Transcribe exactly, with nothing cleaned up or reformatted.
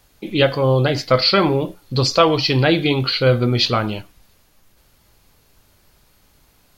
Jako najstarszemu dostało się największe wymyślanie.